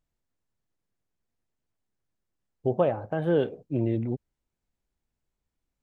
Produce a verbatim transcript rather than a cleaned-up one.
不会啊，但是你如